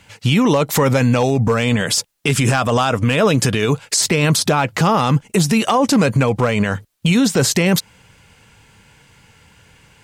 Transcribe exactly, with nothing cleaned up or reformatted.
You look for the no-brainers. If you have a lot of mailing to do, Stamps dot com is the ultimate no-brainer. Use the Stamps